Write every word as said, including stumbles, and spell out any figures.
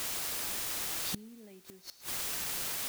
He later